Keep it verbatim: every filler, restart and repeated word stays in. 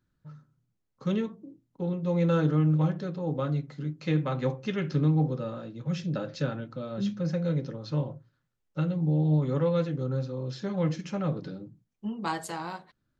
근육 운동이나 이런 거 할 때도 많이 그렇게 막 역기를 드는 것보다 이게 훨씬 낫지 않을까 음, 싶은 생각이 들어서 나는 뭐 여러 가지 면에서 수영을 추천하거든. 음, 맞아.